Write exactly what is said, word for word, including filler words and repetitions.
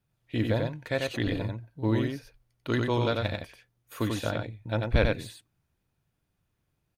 Hufen, cell-bilen, ŵydd, dwy bowler het, ffwysau, nantperis.